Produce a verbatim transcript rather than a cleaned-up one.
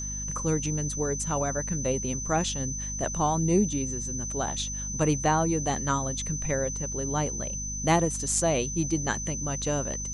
The clergyman's words, however, convey the impression that Paul knew Jesus in the flesh, but he valued that knowledge comparatively lightly. That is to say, he did not think much of it.